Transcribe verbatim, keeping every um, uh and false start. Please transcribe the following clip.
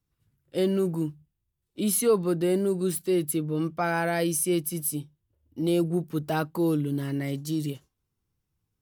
Enugu, isi obodo Enugu steeti bụ mpaghara isi etiti na-egwupụta koolu na Naịjirịa.